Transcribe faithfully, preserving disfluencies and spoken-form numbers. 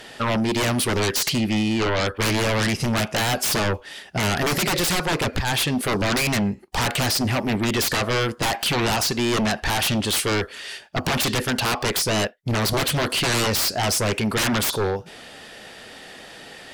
all mediums, whether it's T V or radio or anything like that. So, uh, and I think I just have like a passion for learning, and podcasting helped me rediscover that curiosity and that passion just for a bunch of different topics that, you know, I was much more curious as like in grammar school.